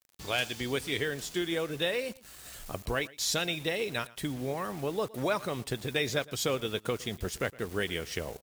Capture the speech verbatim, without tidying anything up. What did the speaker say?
Glad to be with you here in studio today. A bright, sunny day, not too warm. Well, look, welcome to today's episode of the Coaching Perspective Radio Show.